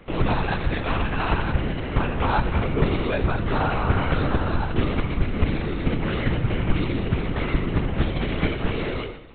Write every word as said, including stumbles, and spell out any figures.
Una la semana al pájaro lo he matado.